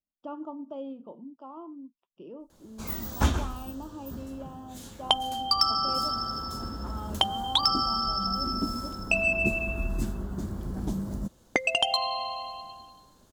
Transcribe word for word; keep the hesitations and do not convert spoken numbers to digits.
Trong công ty cũng có, kiểu, ừm, con trai nó hay đi, a, chơi đi cà phê với ờ, đó, xong rồi mới